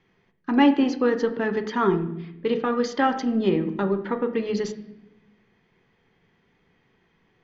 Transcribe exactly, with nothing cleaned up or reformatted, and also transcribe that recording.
I made these words up over time, but if I was starting new, I would probably use a